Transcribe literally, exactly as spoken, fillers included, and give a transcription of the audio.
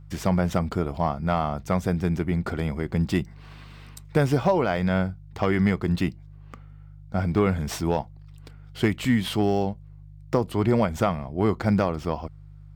只上班上课的话，那张善政这边可能也会跟进。但是后来呢，桃园没有跟进，那很多人很失望。所以据说到昨天晚上啊，我有看到的时候，